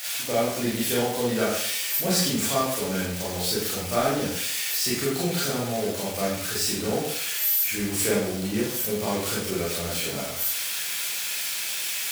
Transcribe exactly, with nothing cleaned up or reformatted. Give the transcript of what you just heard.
par les différents candidats. Moi, ce qui me frappe quand même pendant cette campagne, c'est que contrairement aux campagnes précédentes, je vais vous faire vous dire, on parle très peu d'international.